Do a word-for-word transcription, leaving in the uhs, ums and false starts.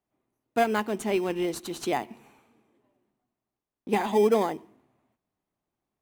But I'm not going to tell you what it is just yet. You got to hold on.